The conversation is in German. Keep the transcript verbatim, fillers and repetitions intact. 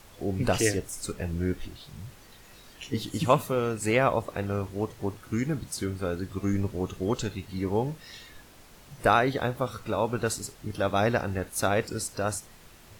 um okay. das jetzt zu ermöglichen. Ich, ich hoffe sehr auf eine rot-rot-grüne bzw. grün-rot-rote Regierung, da ich einfach glaube, dass es mittlerweile an der Zeit ist, dass